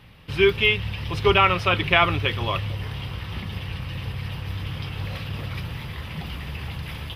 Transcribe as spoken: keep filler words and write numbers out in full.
Zuki, let's go down inside the cabin and take a look.